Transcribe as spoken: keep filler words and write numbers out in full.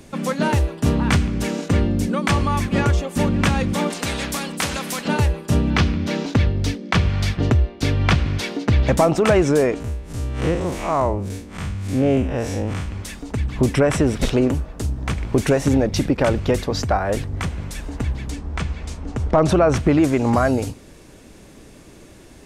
For life. No mama cash your foot like goes really Pantsula for life. A Pantsula is a oh, who dresses clean, who dresses in a typical ghetto style. Pantsulas believe in money.